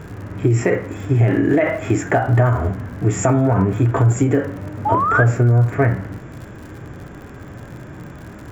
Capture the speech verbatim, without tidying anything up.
He said he had let his guard down with someone he considered a personal friend.